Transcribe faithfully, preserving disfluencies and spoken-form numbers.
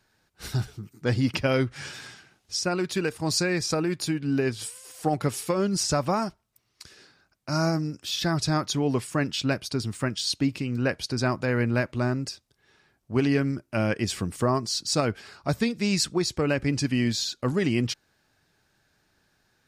There you go. Salut tous les Français. Salut tous les francophones. Ça va? Um, shout out to all the French Lepsters and French-speaking Lepsters out there in Lapland. William uh, is from France. So I think these WISPOLEP interviews are really interesting.